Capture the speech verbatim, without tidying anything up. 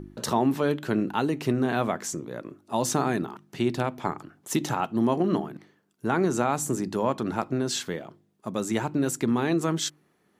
der Traumwelt können alle Kinder erwachsen werden, außer einer, Peter Pan. Zitat Nummer neun. Lange saßen sie dort und hatten es schwer, aber sie hatten es gemeinsam schwer.